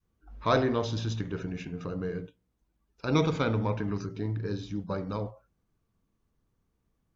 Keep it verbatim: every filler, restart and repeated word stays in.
Highly narcissistic definition, if I may add. I'm not a fan of Martin Luther King, as you by now